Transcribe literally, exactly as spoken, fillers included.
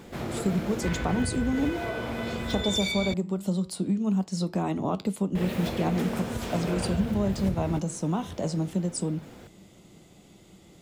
Für Geburtsentspannungsübungen. Ich habe das ja vor der Geburt versucht zu üben und hatte sogar einen Ort gefunden, wo ich mich gerne im Kopf, also wo ich so hin wollte, weil man das so macht. Also man findet so ein